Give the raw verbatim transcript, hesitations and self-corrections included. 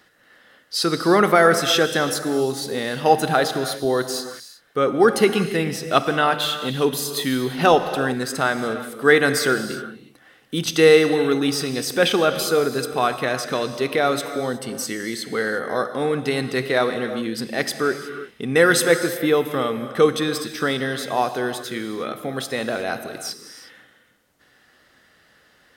So the coronavirus has shut down schools and halted high school sports, but we're taking things up a notch in hopes to help during this time of great uncertainty. Each day we're releasing a special episode of this podcast called Dickau's Quarantine Series, where our own Dan Dickau interviews an expert in their respective field, from coaches to trainers, authors to uh, former standout athletes.